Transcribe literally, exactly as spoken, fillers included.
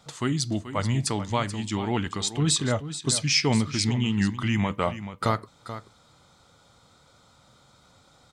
Facebook пометил два видеоролика Стосселя, посвященных изменению климата, как